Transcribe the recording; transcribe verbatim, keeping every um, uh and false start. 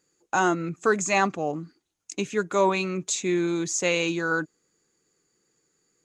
um, for example, if you're going to say you're